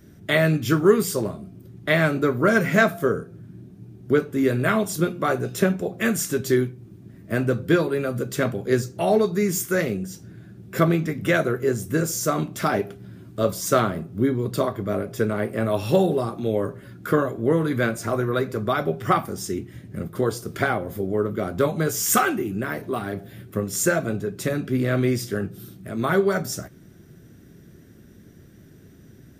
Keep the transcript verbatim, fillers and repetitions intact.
and Jerusalem, and the red heifer with the announcement by the Temple Institute and the building of the temple. Is all of these things coming together? Is this some type of sign? We will talk about it tonight, and a whole lot more current world events, how they relate to Bible prophecy, and of course the powerful Word of God. Don't miss Sunday Night Live from seven to ten p m Eastern at my website.